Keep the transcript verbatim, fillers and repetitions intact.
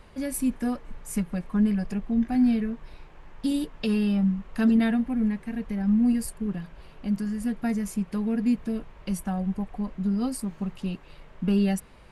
payasito se fue con el otro compañero y eh, caminaron por una carretera muy oscura. Entonces el payasito gordito estaba un poco dudoso porque veía